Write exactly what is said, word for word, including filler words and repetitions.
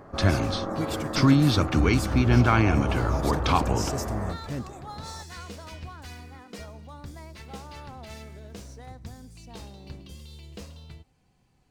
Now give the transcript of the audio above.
Tens. Trees up to eight feet in diameter were toppled.